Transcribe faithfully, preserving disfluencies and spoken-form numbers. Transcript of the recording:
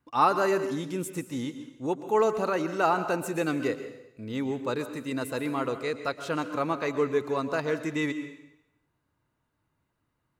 ಆದಾಯದ್ ಈಗಿನ್ ಸ್ಥಿತಿ ಒಪ್ಕೊಳೋ ಥರ ಇಲ್ಲ ಅಂತನ್ಸಿದೆ ನಮ್ಗೆ. ನೀವು ಪರಿಸ್ಥಿತಿನ ಸರಿ ಮಾಡೋಕೆ ತಕ್ಷಣ ಕ್ರಮ ಕೈಗೊಳ್ಬೇಕು ಅಂತ ಹೇಳ್ತಿದೀವಿ.